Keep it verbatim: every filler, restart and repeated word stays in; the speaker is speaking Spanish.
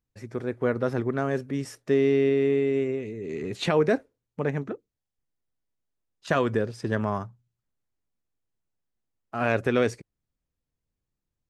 Si tú recuerdas, ¿alguna vez viste Chowder, por ejemplo? Chowder se llamaba. A ver, te lo ves.